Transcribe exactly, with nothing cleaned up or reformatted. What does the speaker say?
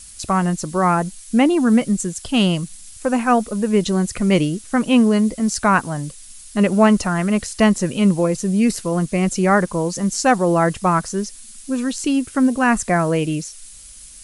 correspondence abroad, many remittances came for the help of the Vigilance Committee from England and Scotland, and at one time an extensive invoice of useful and fancy articles in several large boxes was received from the Glasgow ladies.